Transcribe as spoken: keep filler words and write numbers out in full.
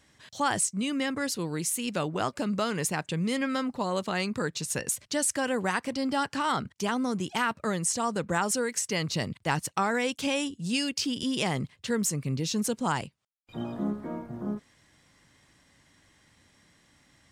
Plus, new members will receive a welcome bonus after minimum qualifying purchases. Just go to Rakuten dot com, download the app, or install the browser extension. That's R A K U T E N. Terms and conditions apply.